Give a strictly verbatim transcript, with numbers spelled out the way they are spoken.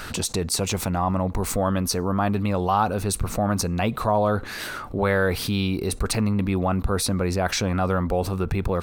just did such a phenomenal performance. It reminded me a lot of his performance in Nightcrawler, where he is pretending to be one person, but he's actually another, and both of the people are